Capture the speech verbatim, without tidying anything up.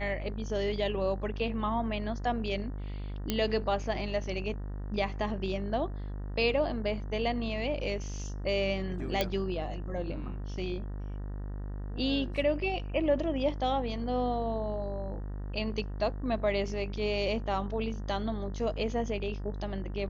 episodio ya luego, porque es más o menos también lo que pasa en la serie que ya estás viendo, pero en vez de la nieve es eh, la Lluvia. lluvia el problema, Mm. sí. Y Ah, creo que el otro día estaba viendo en TikTok, me parece que estaban publicitando mucho esa serie y justamente que